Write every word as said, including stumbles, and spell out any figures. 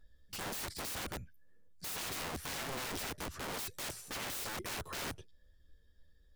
T sixty-seven, the C E O finally ejected from his F thirty-three aircraft.